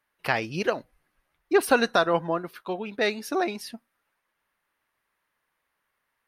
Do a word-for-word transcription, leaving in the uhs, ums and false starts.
caíram e o solitário hormônio ficou em pé em silêncio.